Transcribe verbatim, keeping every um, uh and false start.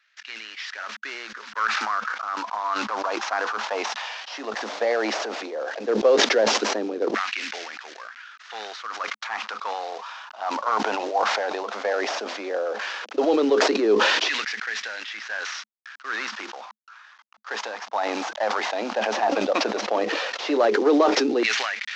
Skinny. She's got a big birthmark um, on the right side of her face. She looks very severe, and they're both dressed the same way that Rocky and Bullwinkle were. Full sort of like tactical, um, urban warfare. They look very severe. The woman looks at you. She looks at Krista and she says, "Who are these people?" Krista explains everything that has happened up to this point. She like reluctantly is like,